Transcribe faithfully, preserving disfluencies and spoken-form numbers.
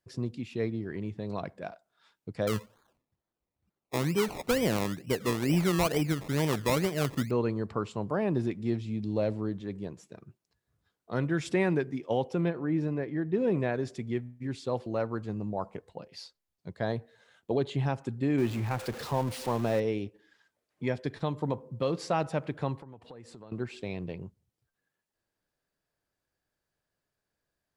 sneaky, shady, or anything like that. Okay? Understand that the reason that Agency Owner doesn't want you building your personal brand is it gives you leverage against them. Understand that the ultimate reason that you're doing that is to give yourself leverage in the marketplace. Okay? But what you have to do is you have to come from a, you have to come from a, both sides have to come from a place of understanding.